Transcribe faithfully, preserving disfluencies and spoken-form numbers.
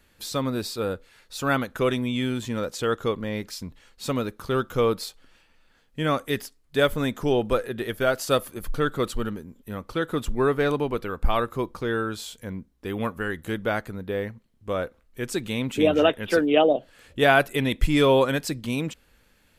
Some of this uh, ceramic coating we use, you know, that Cerakote makes, and some of the clear coats, you know, it's definitely cool. But if that stuff, if clear coats would have been, you know, clear coats were available, but they were powder coat clears, and they weren't very good back in the day. But it's a game changer. Yeah, they like to turn yellow. Yeah, and they peel, and it's a game changer.